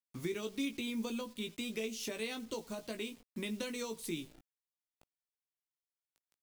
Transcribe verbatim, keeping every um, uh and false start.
ਵਿਰੋਧੀ ਟੀਮ ਵੱਲੋਂ ਕੀਤੀ ਗਈ ਸ਼ਰੇਆਮ ਧੋਖਾਧੜੀ ਨਿੰਦਣਯੋਗ ਸੀ।